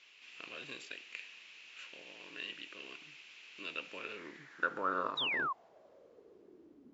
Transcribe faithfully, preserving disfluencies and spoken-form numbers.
But this is like for many people one. Not the boiler room. The boiler or something.